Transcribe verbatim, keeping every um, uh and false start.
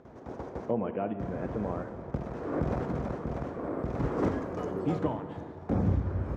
Oh my god, he's an S M R. He's gone.